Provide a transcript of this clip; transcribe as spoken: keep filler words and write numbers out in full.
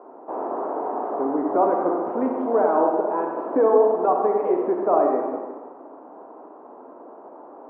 So we've done a complete round and still nothing is decided.